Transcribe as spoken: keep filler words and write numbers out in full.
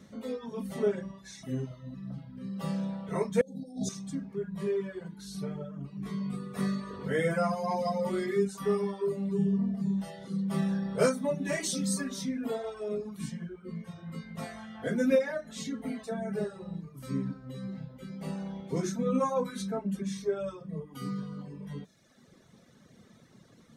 affliction. Don't take much to predict, son, the way it always goes. Cause one day she says she loves you, and the next she'll be tired of you. Push will always come to shove.